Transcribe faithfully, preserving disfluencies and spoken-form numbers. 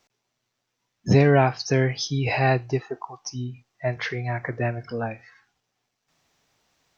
Thereafter he had difficulty entering academic life.